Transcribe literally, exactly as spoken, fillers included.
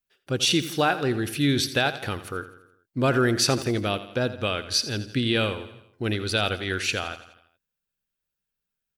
But she flatly refused that comfort, muttering something about bedbugs and B O when he was out of earshot.